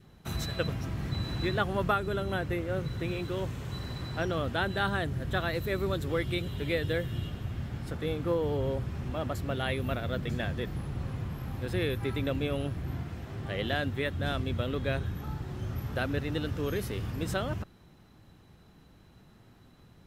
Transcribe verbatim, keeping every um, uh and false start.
Yun lang, kung mabago lang natin yun, tingin ko ano, dahan-dahan. At saka if everyone's working together, sa tingin ko mas malayo mararating natin. Kasi titingnan mo yung Thailand, Vietnam, ibang lugar, dami rin nilang tourist eh. Minsan nga